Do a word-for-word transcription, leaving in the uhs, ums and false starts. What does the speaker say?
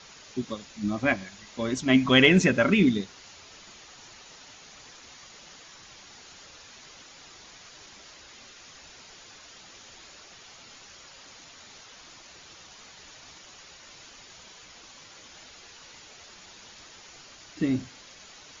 No sé, es una incoherencia terrible. Sí.